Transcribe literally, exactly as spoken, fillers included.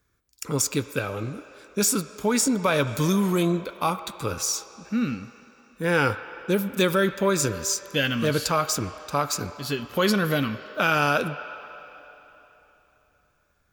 I'll skip that one. This is poisoned by a blue-ringed octopus. Hmm. Yeah. They're they're very poisonous. Venomous. They have a toxin. Toxin. Is it poison or venom? Uh,